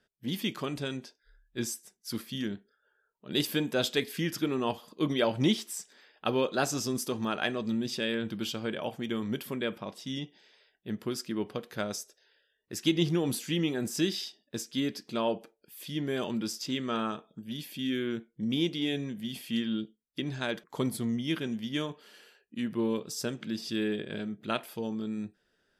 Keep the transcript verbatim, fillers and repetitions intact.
wie viel Content ist zu viel? Und ich finde, da steckt viel drin und auch irgendwie auch nichts. Aber lass es uns doch mal einordnen, Michael. Du bist ja heute auch wieder mit von der Partie im Pulsgeber Podcast. Es geht nicht nur um Streaming an sich. Es geht, glaube ich, vielmehr um das Thema, wie viel Medien, wie viel Inhalt konsumieren wir über sämtliche ähm, Plattformen,